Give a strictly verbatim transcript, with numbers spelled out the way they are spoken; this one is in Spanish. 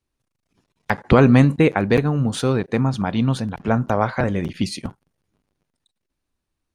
Actualmente alberga un museo de temas marinos en la planta baja del edificio.